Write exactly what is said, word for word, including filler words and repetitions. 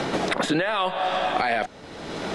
So now I have